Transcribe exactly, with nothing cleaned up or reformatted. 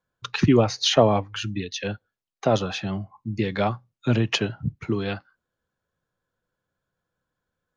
Utkwiła strzała w grzbiecie, tarza się, biega, ryczy, pluje.